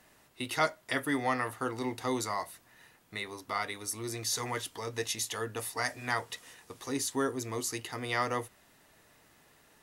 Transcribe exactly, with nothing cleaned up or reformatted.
He cut every one of her little toes off. Mabel's body was losing so much blood that she started to flatten out, the place where it was mostly coming out of